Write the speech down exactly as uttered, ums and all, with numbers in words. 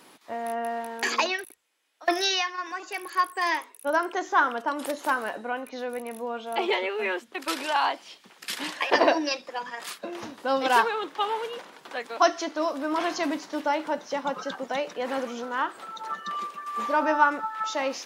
Eee... A ja... O nie, ja mam osiem H P. No tam te same, tam te same brońki, żeby nie było, że... Ej, ja nie umiem z tego grać. A ja umiem trochę. Dobra. Ja umiem z tego. Chodźcie tu, wy możecie być tutaj, chodźcie, chodźcie tutaj, jedna drużyna. Zrobię wam przejście.